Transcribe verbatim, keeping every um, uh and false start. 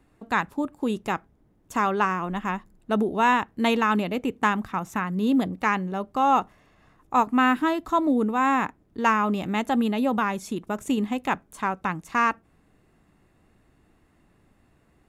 โอกาสพูดคุยกับชาวลาวนะคะระบุว่าในลาวเนี่ยได้ติดตามข่าวสารนี้เหมือนกันแล้วก็ออกมาให้ข้อมูลว่าลาวเนี่ยแม้จะมีนโยบายฉีดวัคซีนให้กับชาวต่างชาติ